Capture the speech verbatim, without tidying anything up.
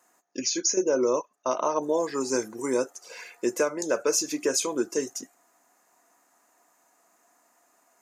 Il succède alors à Armand-Joseph Bruat et termine la pacification de Tahiti.